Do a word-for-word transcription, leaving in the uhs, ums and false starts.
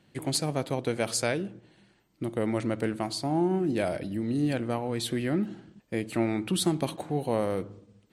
Du Conservatoire de Versailles. Donc euh, moi je m'appelle Vincent, il y a Yumi, Alvaro et Suyon, et qui ont tous un parcours euh,